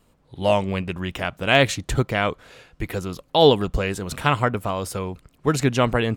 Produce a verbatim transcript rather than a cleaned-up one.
long-winded recap that I actually took out because it was all over the place. It was kind of hard to follow, so we're just going to jump right into